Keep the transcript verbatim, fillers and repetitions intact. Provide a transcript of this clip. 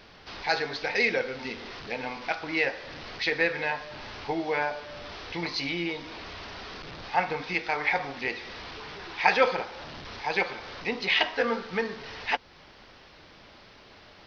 حاجة مستحيلة فهمتني، لأنهم أقوياء. شبابنا هو تونسيين عندهم ثقة ويحبوا بلادهم. حاجة أخرى حاجة أخرى أنت حتى من من